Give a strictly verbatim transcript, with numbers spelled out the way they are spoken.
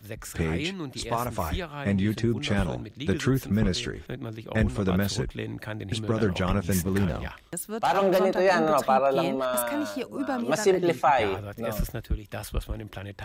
page, Spotify, and YouTube channel, The Truth Ministry, and for the message, his brother Jonathan Bellino. Parang ganito yan, no? Para lang ma- ma-simplify.